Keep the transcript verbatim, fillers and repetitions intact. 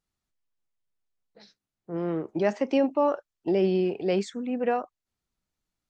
Mm, yo hace tiempo leí, leí su libro